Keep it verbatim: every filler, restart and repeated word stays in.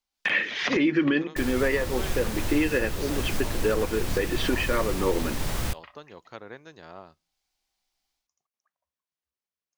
Evenmin kunnen wij het ons permitteren het onderspit te delven bij de sociale normen. 어떤 역할을 했느냐?